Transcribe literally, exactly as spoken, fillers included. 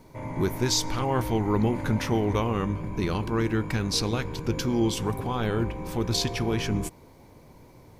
With this powerful remote-controlled arm, the operator can select the tools required for the situation.